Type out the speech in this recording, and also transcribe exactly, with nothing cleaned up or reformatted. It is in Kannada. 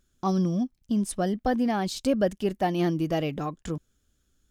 ಅವ್ನು ಇನ್ಸ್ವಲ್ಪ ದಿನ ಅಷ್ಟೇ ಬದ್ಕಿರ್ತಾನೆ ಅಂದಿದಾರೆ ಡಾಕ್ಟ್ರು.